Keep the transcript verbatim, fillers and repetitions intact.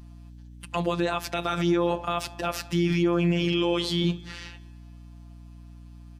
Οπότε αυτά τα δύο, αυ, αυτοί οι δύο είναι οι λόγοι